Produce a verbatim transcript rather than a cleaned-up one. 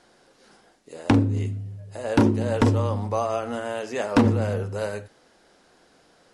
Ja dic, és que som bones i altres de...